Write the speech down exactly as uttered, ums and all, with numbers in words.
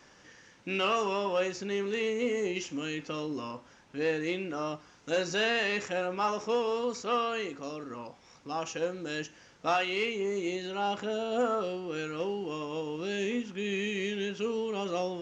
No esnim lishmoit Allah verinna lezecher malchus oy korro lashemesh vayi yizrachu vero veizgin esuras al